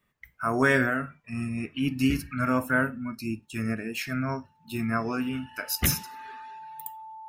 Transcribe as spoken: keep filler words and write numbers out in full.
However, it did not offer multi-generational genealogy tests.